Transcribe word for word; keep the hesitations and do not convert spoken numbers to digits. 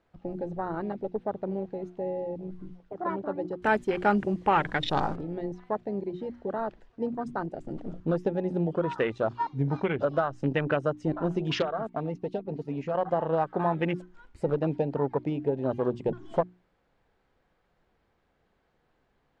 acum câțiva ani. Ne-a plăcut foarte mult că este foarte multă vegetație, ca într-un parc așa, imens, foarte îngrijit, curat. Din Constanța suntem. Noi suntem veniți din București aici. Din București? Da, suntem cazați în Sighișoara. Am venit special pentru Sighișoara, dar acum am venit să vedem pentru copiii grădina zoologică.